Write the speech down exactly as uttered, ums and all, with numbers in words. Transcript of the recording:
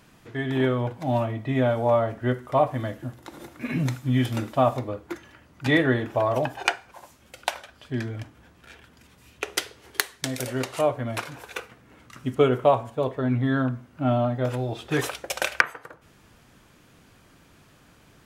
Video on a D I Y drip coffee maker using the top of a Gatorade bottle to make a drip coffee maker. You put a coffee filter in here. uh, I got a little stick